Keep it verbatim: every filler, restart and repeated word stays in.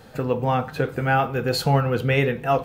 after LeBlanc took them out, that this horn was made in Elk